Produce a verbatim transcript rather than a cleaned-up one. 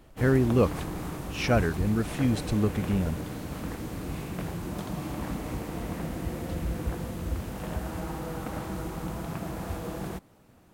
Harry looked, shuddered, and refused to look again.